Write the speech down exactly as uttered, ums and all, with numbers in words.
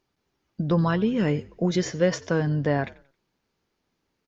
Dum aliaj uzis vestojn der.